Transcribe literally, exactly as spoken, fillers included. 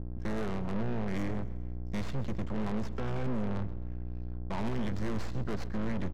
C'était euh, vraiment les, des films qui étaient tournés en Espagne. Euh, apparemment, il les faisait aussi parce qu'il était